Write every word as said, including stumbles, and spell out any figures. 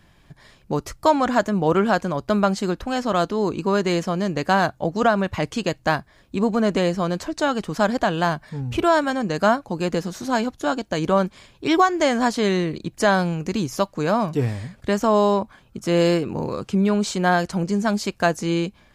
뭐 특검을 하든 뭐를 하든 어떤 방식을 통해서라도 이거에 대해서는 내가 억울함을 밝히겠다. 이 부분에 대해서는 철저하게 조사를 해달라. 음. 필요하면은 내가 거기에 대해서 수사에 협조하겠다. 이런 일관된 사실 입장들이 있었고요. 예. 그래서 이제 뭐 김용 씨나 정진상 씨까지